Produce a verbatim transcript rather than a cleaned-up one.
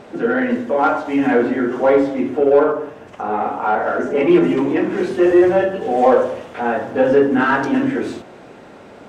Is there any thoughts, being I was here twice before? Uh, are any of you interested in it, or uh, does it not interest